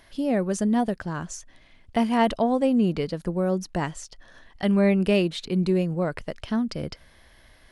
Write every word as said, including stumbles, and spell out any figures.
Here was another class that had all they needed of the world's best and were engaged in doing work that counted.